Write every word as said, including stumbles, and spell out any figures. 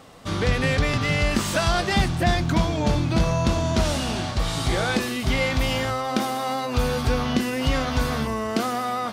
Benemedi saadetten kovuldum, gölgemi aldım yanıma.